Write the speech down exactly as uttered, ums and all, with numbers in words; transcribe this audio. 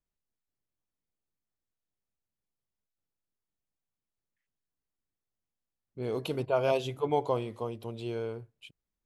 Mais ok, mais t'as réagi comment quand, ils- quand ils t'ont dit... euh, tu-